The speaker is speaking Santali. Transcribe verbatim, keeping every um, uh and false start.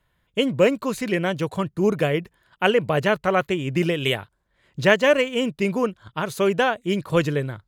ᱤᱧ ᱵᱟᱹᱧ ᱠᱩᱥᱤ ᱞᱮᱱᱟ ᱡᱚᱠᱷᱚᱱ ᱴᱩᱨ ᱜᱟᱭᱤᱰ ᱟᱞᱮ ᱵᱟᱡᱟᱨ ᱛᱟᱞᱟᱛᱮᱭ ᱤᱫᱤ ᱞᱮᱫ ᱞᱮᱭᱟ ᱾ ᱡᱟᱡᱟᱸ ᱨᱮ ᱤᱧ ᱛᱤᱸᱜᱩᱱ ᱟᱨ ᱥᱚᱭᱫᱟ ᱤᱧ ᱠᱷᱚᱡ ᱞᱮᱱᱟ ᱾